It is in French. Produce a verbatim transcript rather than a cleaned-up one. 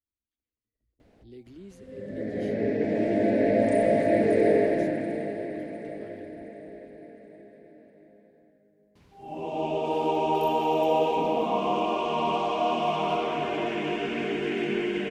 L'église est